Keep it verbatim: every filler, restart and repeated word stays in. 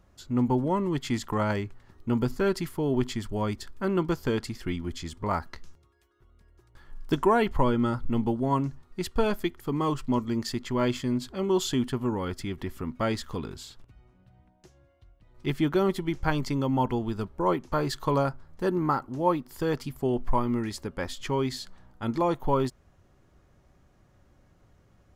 number one which is grey, number thirty-four which is white, and number thirty-three which is black. The grey primer, number one, is perfect for most modelling situations and will suit a variety of different base colours. If you're going to be painting a model with a bright base colour, then matte white thirty-four primer is the best choice, and likewise